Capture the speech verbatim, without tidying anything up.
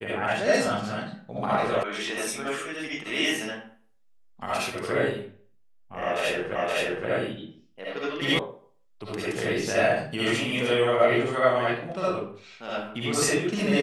Tem mais de dez anos, né? Ou mais, ó. O G T A V acho que foi dois mil e treze, né? Acho que foi por aí. Acho que foi por aí. É época do Play. Do Play três, é. E hoje em dia eu jogava mais no computador. Ah. E você viu que